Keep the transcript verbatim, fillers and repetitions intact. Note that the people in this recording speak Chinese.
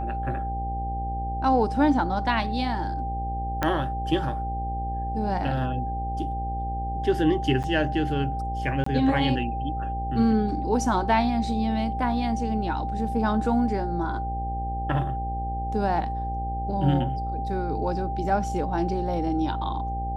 啊，我突然想到大雁。啊，挺好。对。呃，就就是能解释一下，就是想的这个大雁的原因吧。嗯, 嗯，我想到大雁是因为大雁这个鸟不是非常忠贞吗？啊，对，我、嗯、就就我就比较喜欢这类的鸟。